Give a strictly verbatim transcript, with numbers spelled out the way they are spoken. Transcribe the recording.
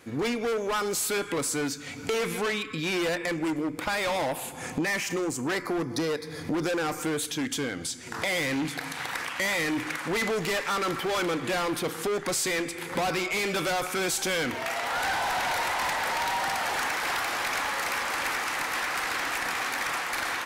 We will run surpluses every year and we will pay off National's record debt within our first two terms. And, and we will get unemployment down to four percent by the end of our first term.